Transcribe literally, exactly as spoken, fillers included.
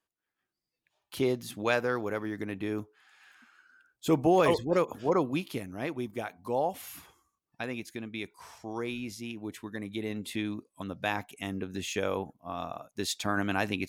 kids, weather, whatever you're going to do. So boys, oh. what a, what a weekend, right? We've got golf. I think it's going to be a crazy, which we're going to get into on the back end of the show, uh, this tournament. I think it's